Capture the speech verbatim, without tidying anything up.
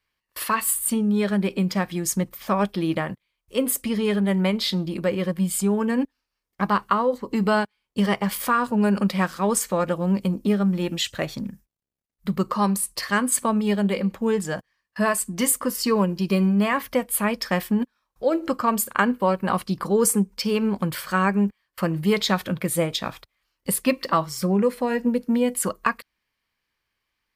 Faszinierende Interviews mit Thought Leadern, inspirierenden Menschen, die über ihre Visionen, aber auch über ihre Erfahrungen und Herausforderungen in ihrem Leben sprechen. Du bekommst transformierende Impulse, hörst Diskussionen, die den Nerv der Zeit treffen und bekommst Antworten auf die großen Themen und Fragen von Wirtschaft und Gesellschaft. Es gibt auch Solo-Folgen mit mir zu aktuellen